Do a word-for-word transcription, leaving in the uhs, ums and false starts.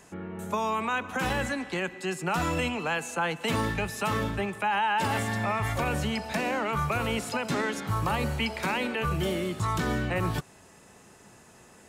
For my present gift is nothing less, I think of something fast. A fuzzy pair of bunny slippers might be kind of neat. And